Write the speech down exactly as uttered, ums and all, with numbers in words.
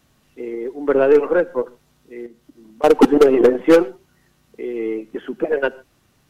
eh, un verdadero récord, eh, barcos de una dimensión eh, que superan a